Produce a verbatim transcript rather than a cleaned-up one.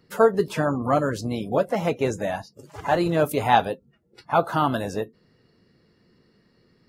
I've heard the term runner's knee. What the heck is that? How do you know if you have it? How common is it?